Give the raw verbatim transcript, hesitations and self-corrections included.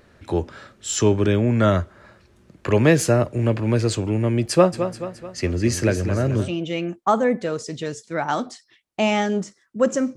sobre una promesa, una promesa sobre una mitzvah. Si nos dice la Gemara, nos... changing other dosages throughout, and what's important